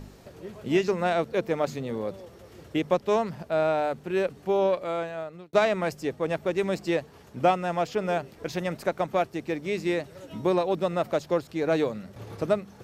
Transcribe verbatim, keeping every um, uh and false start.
Ездил на этой машине. Вот. И потом э, при, по э, нуждаемости, по необходимости данная машина решением ЦК Компартии Киргизии была отдана в Качкорский район. Тогда